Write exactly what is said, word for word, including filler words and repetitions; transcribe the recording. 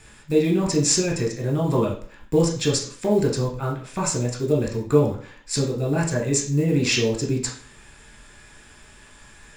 They do not insert it in an envelope, but just fold it up and fasten it with a little gum, so that the letter is nearly sure to be t